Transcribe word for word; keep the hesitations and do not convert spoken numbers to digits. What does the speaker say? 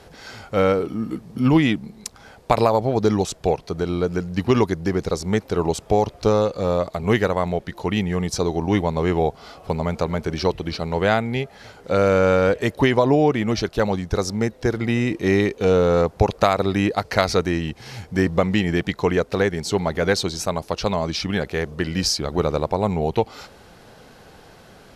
Eh, lui parlava proprio dello sport, del, del, di quello che deve trasmettere lo sport eh, a noi che eravamo piccolini. Io ho iniziato con lui quando avevo fondamentalmente diciotto diciannove anni eh, e quei valori noi cerchiamo di trasmetterli e eh, portarli a casa dei, dei bambini, dei piccoli atleti, insomma, che adesso si stanno affacciando a una disciplina che è bellissima, quella della pallanuoto.